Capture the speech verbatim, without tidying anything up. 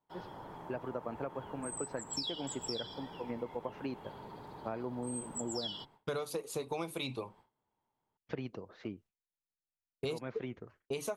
La fruta pan te la puedes comer con salchicha como si estuvieras com- comiendo papa frita. Algo muy, muy bueno. Pero se, se come frito. Frito, sí. Se Es, come frito. esa